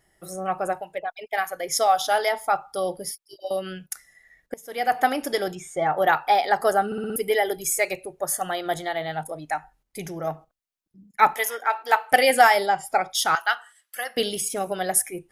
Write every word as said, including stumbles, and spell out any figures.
Una cosa completamente nata dai social e ha fatto questo, mh, questo riadattamento dell'Odissea. Ora, è la cosa più fedele all'Odissea che tu possa mai immaginare nella tua vita, ti giuro. Ha preso- ha- l'ha presa e l'ha stracciata, però è bellissimo come l'ha scritta.